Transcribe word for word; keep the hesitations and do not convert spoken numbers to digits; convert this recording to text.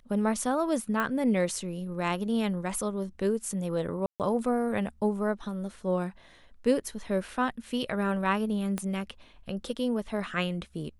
When Marcella was not in the nursery, Raggedy Ann wrestled with Boots and they would roll over and over upon the floor, Boots with her front feet around Raggedy Ann's neck and kicking with her hind feet.